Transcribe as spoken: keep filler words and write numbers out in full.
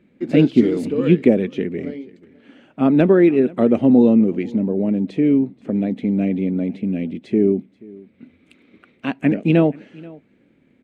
Thank you. You get it, J B. Um, number eight are the Home Alone movies, number one and two from nineteen ninety and nineteen ninety-two. I, I, you know,